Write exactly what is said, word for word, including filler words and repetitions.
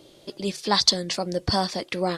flattened from the perfect round.